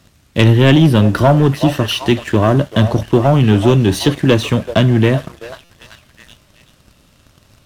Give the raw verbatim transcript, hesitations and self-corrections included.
Elle réalise un grand motif architectural incorporant une zone de circulation annulaire